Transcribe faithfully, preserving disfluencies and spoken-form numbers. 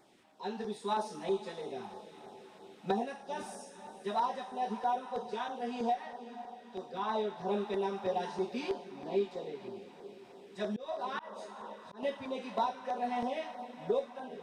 अंधविश्वास नहीं चलेगा। मेहनत कश जब आज अपने अधिकारों को जान रही है तो गाय और धर्म के नाम पे राजनीति नहीं चलेगी। जब लोग आज खाने पीने की बात कर रहे हैं, लोकतंत्र